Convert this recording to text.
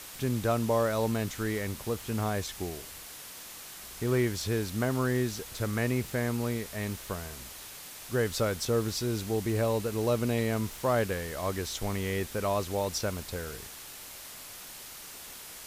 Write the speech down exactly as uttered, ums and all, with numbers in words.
Clifton Dunbar Elementary and Clifton High School. He leaves his memories to many family and friends. Graveside services will be held at eleven a.m. Friday, August twenty-eighth at Oswald Cemetery.